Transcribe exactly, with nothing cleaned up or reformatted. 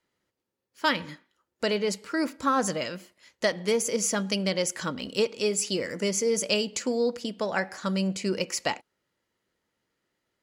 Fine. But it is proof positive that this is something that is coming. It is here. This is a tool people are coming to expect.